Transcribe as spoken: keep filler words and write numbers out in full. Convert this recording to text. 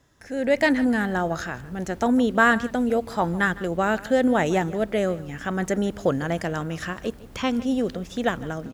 คือด้วยการทำงานเราอะค่ะมันจะต้องมีบ้างที่ต้องยกของหนักหรือว่าเคลื่อนไหวอย่างรวดเร็วอย่างเงี้ยค่ะมันจะมีผลอะไรกับเราไหมคะไอ้แท่งที่อยู่ตรงที่หลังเรา